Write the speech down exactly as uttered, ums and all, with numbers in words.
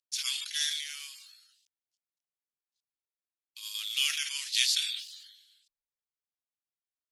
How can you uh, learn about Jason?